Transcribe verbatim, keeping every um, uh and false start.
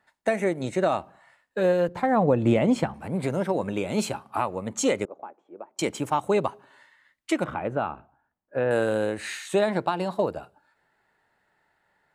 但是你知道，呃，他让我联想吧，你只能说我们联想啊，我们借这个话题吧，借题发挥吧。这个孩子啊，呃，虽然是八零后的。